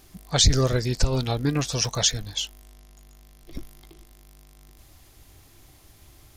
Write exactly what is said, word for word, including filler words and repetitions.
Ha sido reeditado en al menos dos ocasiones.